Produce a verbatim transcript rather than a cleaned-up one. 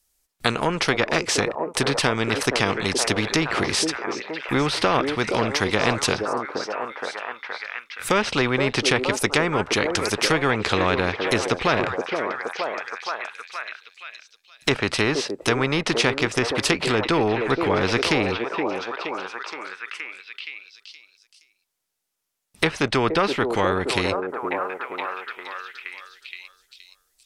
and on-trigger exit to determine if the count needs to be decreased. We will start with on-trigger enter. Firstly, we need to check if the game object of the triggering collider is the player. If it is, then we need to check if this particular door requires a key. If the door does require a key,